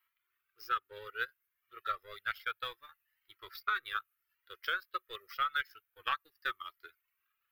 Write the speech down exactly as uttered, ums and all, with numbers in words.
Zabory, druga wojna światowa i powstania to często poruszane wśród Polaków tematy.